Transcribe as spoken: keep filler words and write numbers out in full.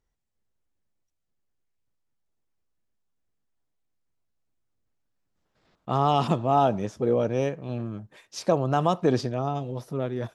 ああ、まあね、それはね。うん。しかもなまってるしな、オーストラリア。